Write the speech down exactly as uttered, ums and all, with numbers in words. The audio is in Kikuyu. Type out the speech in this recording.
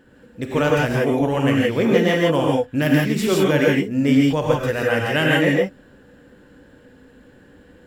Nikolata ni corona ni wende nemono na dilisho lugari ni kwa patera na jirana nene